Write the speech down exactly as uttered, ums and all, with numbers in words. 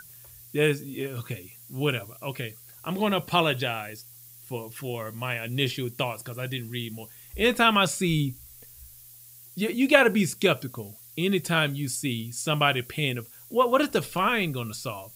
There's yeah, okay, whatever. Okay, I'm going to apologize for for my initial thoughts because I didn't read more. Anytime I see, you, you got to be skeptical. Anytime you see somebody paying, what what is the fine going to solve?